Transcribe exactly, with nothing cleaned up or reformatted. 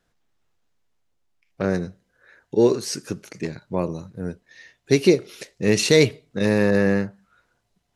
Aynen. O sıkıntılı ya. Vallahi. Evet. Peki e, şey e,